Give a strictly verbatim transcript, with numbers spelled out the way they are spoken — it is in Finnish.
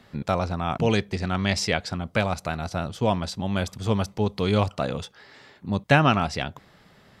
tällaisena poliittisena messiaksena pelastajana Suomessa. Mun mielestä Suomesta puuttuu johtajuus, mutta tämän asian